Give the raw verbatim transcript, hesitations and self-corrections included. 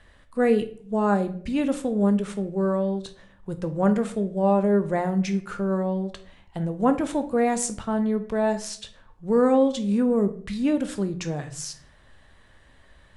Great, wide, beautiful, wonderful world, with the wonderful water round you curled, and the wonderful grass upon your breast, world, you are beautifully dressed.